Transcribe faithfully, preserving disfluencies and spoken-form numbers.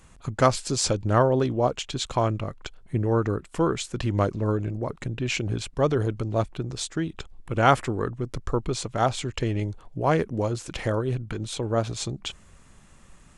Augustus had narrowly watched his conduct, in order at first that he might learn in what condition his brother had been left in the street, but afterward with the purpose of ascertaining why it was that Harry had been so reticent.